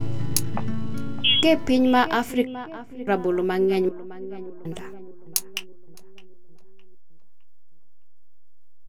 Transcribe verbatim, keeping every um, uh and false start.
Ke piny ma Afrika rabolo mang'eny